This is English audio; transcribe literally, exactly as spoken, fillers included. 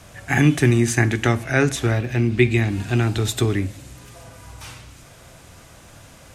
Anthony sent it off elsewhere and began another story.